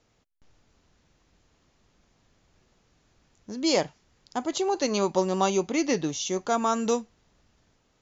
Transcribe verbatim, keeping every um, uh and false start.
сбер а почему ты не выполнил мою предыдущую команду